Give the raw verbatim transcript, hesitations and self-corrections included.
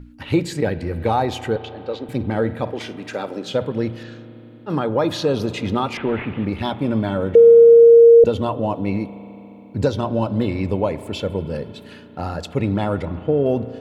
hates the idea of guys' trips and doesn't think married couples should be traveling separately. And my wife says that she's not sure she can be happy in a marriage, does not want me, does not want me, the wife, for several days. Uh, it's putting marriage on hold.